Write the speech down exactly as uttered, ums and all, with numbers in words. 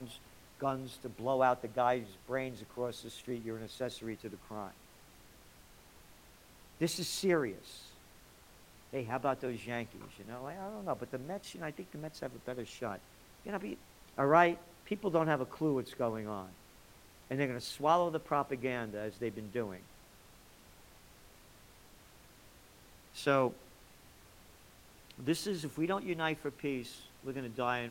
guns to blow out the guy's brains across the street, you're an accessory to the crime. This is serious. Hey, how about those Yankees? You know, I don't know, but the Mets, you know, I think the Mets have a better shot. You know, be, all right, people don't have a clue what's going on. And they're going to swallow the propaganda as they've been doing. So, this is, if we don't unite for peace, we're going to die in